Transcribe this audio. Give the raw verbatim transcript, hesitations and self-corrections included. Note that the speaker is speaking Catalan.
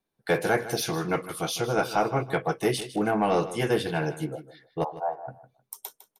Que tracta sobre una professora de Harvard que pateix una malaltia degenerativa, l'Alzheimer.